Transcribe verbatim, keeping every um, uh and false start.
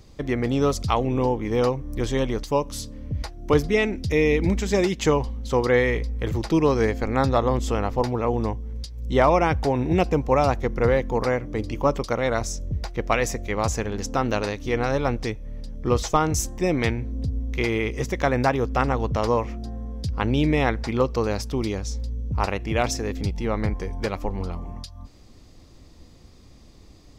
Bienvenidos a un nuevo video, yo soy Elliot Fox. Pues bien, eh, mucho se ha dicho sobre el futuro de Fernando Alonso en la Fórmula uno y ahora con una temporada que prevé correr veinticuatro carreras, que parece que va a ser el estándar de aquí en adelante, los fans temen que este calendario tan agotador anime al piloto de Asturias a retirarse definitivamente de la Fórmula uno.